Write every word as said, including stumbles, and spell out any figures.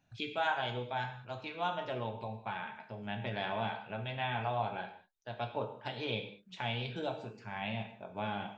คิดว่าอะไรรู้ปะเราคิดว่ามันจะลงตรงป่าตรงนั้นไปแล้วอะแล้วไม่น่ารอดละแต่ปรากฏพระเอกใช้เฮือกสุดท้ายอะแบบว่า